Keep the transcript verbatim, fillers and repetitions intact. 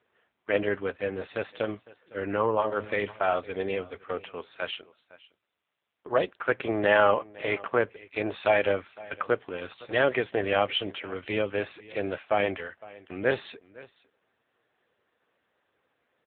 rendered within the system. There are no longer fade files in any of the Pro Tools sessions. Right-clicking now a clip inside of the clip list now gives me the option to reveal this in the Finder. And this